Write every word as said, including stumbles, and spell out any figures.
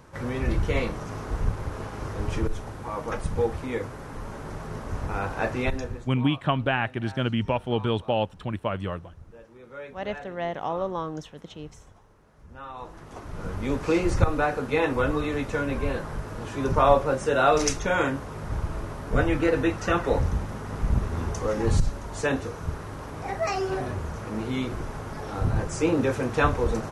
community came, and she was uh, what spoke here. Uh, at the end of his when talk, we come back, it is going to be Buffalo Bills ball at the twenty-five yard line. What if the red all along was for the Chiefs? Now, uh, you please come back again. When will you return again? And Srila Prabhupada said, I will return when you get a big temple for this center. And he uh, had seen different temples in